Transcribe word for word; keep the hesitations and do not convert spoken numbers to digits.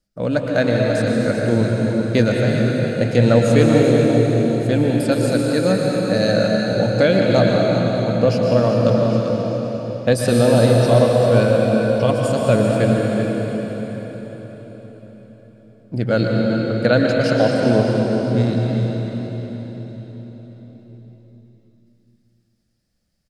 اقول لك انمي مثلا كرتون كده، فاهم؟ لكن لو فيلم فيلم ومسلسل كده آه واقعي، لا ما اقدرش اتفرج على الدبلج. بحس ان انا ايه، مش عارف آه، مش عارف استمتع بالفيلم. يبقى ال- الكلام مش ماشي مع الصورة. مم.